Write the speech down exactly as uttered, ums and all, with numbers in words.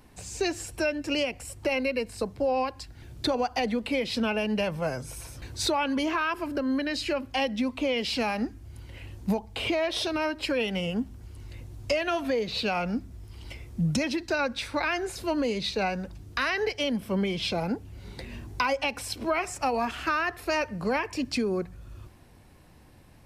consistently extended its support to our educational endeavors. So on behalf of the Ministry of Education, Vocational Training, Innovation, Digital Transformation, and Information, I express our heartfelt gratitude